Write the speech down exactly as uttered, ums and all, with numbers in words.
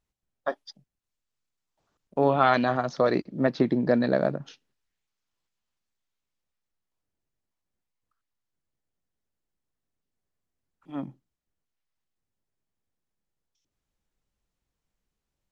अच्छा। ओ हाँ ना, हाँ सॉरी, मैं चीटिंग करने लगा था। हम्म।